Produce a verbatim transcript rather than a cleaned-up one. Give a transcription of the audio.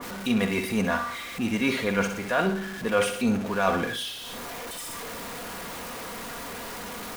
y Medicina y dirige el Hospital de los Incurables.